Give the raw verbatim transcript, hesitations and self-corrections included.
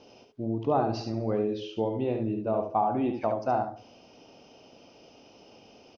武断行为所面临的法律挑战。